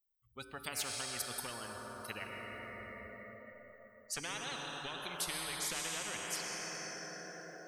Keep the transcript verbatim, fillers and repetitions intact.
with Professor Hermes McQuillan today. Sonata, welcome to Excited Utterance.